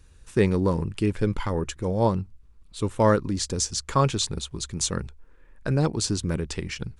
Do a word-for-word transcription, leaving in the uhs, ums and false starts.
thing alone gave him power to go on, so far at least as his consciousness was concerned, and that was his meditation.